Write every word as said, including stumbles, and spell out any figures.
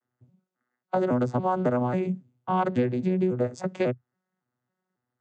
അതിനോട് സമാന്തരമായി R J D J ഡിയുടെ സഖ്യ